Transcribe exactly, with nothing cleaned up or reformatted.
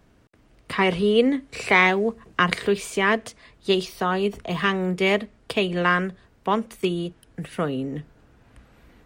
Caerhun, Llew, Arllwysiad, Ieithoedd, Ehangdir, Ceilan, Bontddu, Nhrwyn.